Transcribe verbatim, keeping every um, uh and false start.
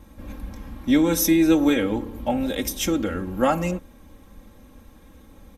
You will see the wheel on the extruder running